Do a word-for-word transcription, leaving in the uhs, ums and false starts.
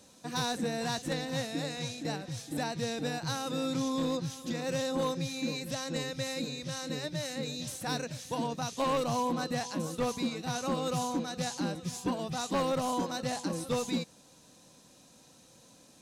حضرت زده به ابرو گره و میزنه می من می سر با وقار آمده است و بیقرار آمده است با وقار آمده است و بی